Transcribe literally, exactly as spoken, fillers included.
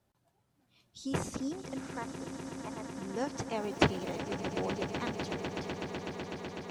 He seemed impressed and looked irritated when the boy entered.